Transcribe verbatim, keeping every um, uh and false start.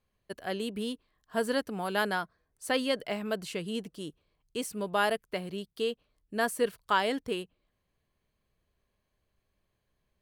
علی بھی حضرت مولانا سید احمد شہید کی اس مبارک تحریک کے نہ صرف قائل تھے